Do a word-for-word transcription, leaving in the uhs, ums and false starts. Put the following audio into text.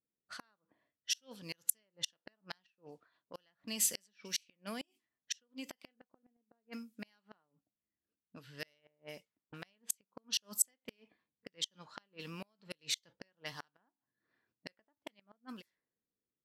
מחר שוב נרצה לשפר משהו או להכניס איזשהו שינוי, שוב ניתקל בכל מיני באגים מעבר. ומייל סיכום שהוצאתי כדי שנוכל ללמוד ולהשתפר להבא, וכתבתי אני מאוד ממליץ